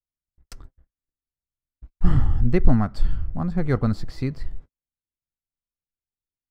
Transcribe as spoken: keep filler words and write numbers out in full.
Diplomat. When the heck you're gonna succeed?